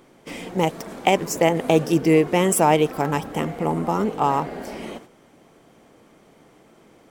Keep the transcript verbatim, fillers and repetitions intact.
Mert ebben egy időben zajlik a nagy templomban a